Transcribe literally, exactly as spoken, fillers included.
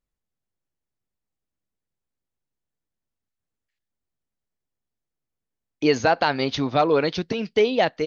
Exatamente, o Valorant eu tentei até